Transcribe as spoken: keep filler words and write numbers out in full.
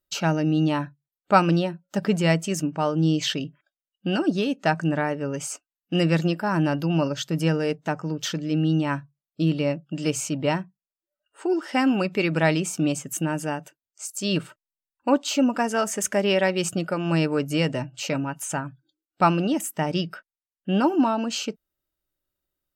чала меня. По мне, так идиотизм полнейший. Но ей так нравилось. Наверняка она думала, что делает так лучше для меня. Или для себя. В Фулхэм мы перебрались месяц назад. Стив. Отчим оказался скорее ровесником моего деда, чем отца. По мне старик. Но мама считала...